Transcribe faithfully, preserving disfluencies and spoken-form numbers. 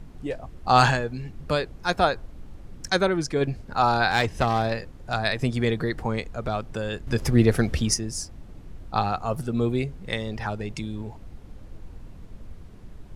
Yeah. Um, but I thought, I thought it was good. Uh, I thought, uh, I think you made a great point about the, the three different pieces uh, of the movie and how they do